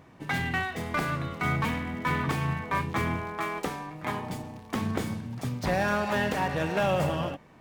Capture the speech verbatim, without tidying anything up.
Tell me that you love